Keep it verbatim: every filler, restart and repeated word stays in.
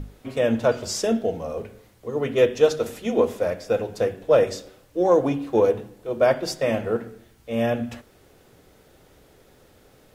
We can touch a simple mode where we get just a few effects that will take place, or we could go back to standard and